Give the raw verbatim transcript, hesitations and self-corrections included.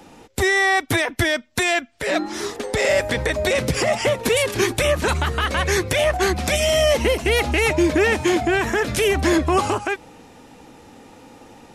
Beep, beep, beep, beep, beep. Beep, beep, beep, beep, beep, beep, beep. Beep, beep. Beep.